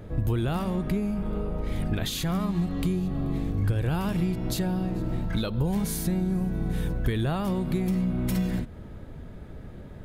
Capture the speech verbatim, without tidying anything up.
बुलाओगे न शाम की करारी चाय, लबों से यूं पिलाओगे